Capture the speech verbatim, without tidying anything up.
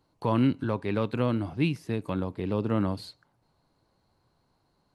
con lo que el otro nos dice, con lo que el otro nos